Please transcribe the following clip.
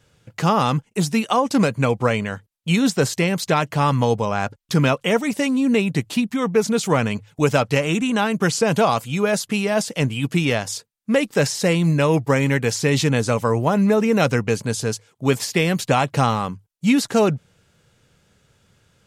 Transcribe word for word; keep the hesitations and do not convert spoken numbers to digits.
Com is the ultimate no-brainer. Use the Stamps dot com mobile app to mail everything you need to keep your business running with up to eighty-nine percent off U S P S and U P S. Make the same no-brainer decision as over one million other businesses with Stamps dot com. Use code